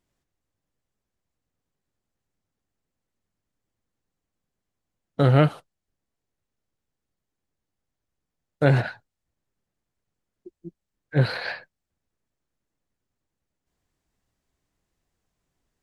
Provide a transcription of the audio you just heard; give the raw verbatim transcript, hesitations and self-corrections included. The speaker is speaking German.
Aha. Äh, äh,